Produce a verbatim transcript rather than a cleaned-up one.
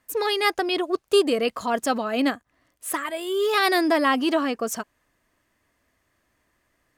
यस महिना त मेरो उति धेरै खर्च भएन। साह्रै आनन्द लागिरहेको छ।